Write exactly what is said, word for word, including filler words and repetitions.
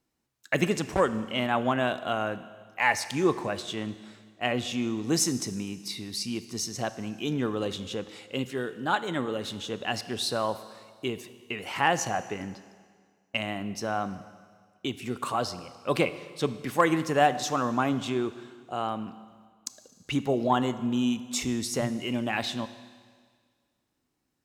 I think it's important, and I want to uh, ask you a question as you listen to me to see if this is happening in your relationship. And if you're not in a relationship, ask yourself if, if it has happened and um, if you're causing it. Okay, so before I get into that, I just want to remind you, um, people wanted me to send international